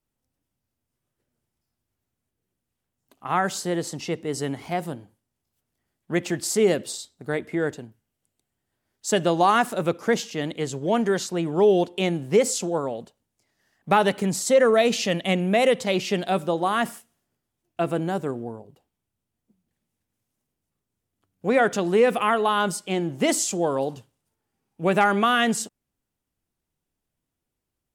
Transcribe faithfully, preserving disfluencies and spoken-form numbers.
Our citizenship is in heaven. Richard Sibbes, the great Puritan, said the life of a Christian is wondrously ruled in this world by the consideration and meditation of the life of another world. We are to live our lives in this world with our minds